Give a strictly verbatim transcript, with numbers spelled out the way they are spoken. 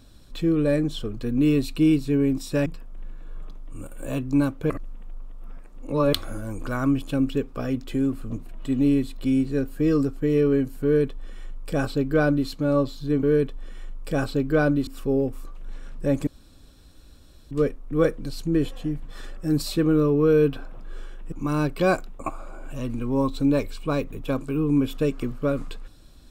two lengths from the nearest geyser in second, heading up it. And Glamis jumps it by two from the nearest geyser. Field of Fear in third, Casa Grande Smells in third, Casa Grande fourth. Then Wit Witness Mischief and Similar Word marker heading towards the next flight. They jump a little mistake in front.